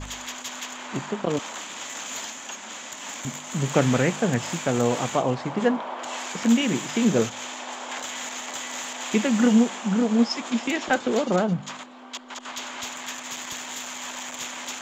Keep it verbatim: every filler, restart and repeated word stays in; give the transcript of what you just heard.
Itu kalau bukan mereka nggak sih? Kalau apa All City kan sendiri, single. Kita grup mu- grup musik isinya satu orang.